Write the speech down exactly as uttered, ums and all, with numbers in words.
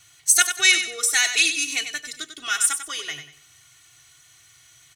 sappo e goo sa ɓeydi hen tati tottuma sappo e nayyi